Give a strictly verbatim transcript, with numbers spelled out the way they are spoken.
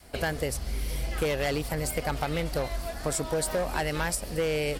importantes que realizan este campamento, por supuesto, además de,